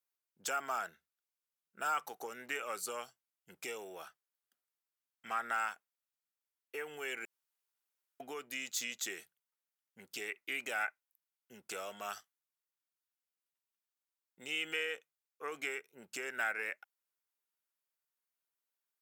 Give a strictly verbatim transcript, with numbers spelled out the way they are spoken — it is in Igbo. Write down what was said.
German n'akụkụ ndị ọzọ nke ụwa, mana e nwere ogo dị iche iche nke ịga nke ọma. N'ime oge nke narị